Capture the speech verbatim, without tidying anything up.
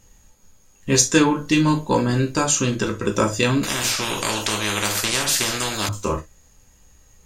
Este último comenta su interpretación en su autobiografía siendo un actor.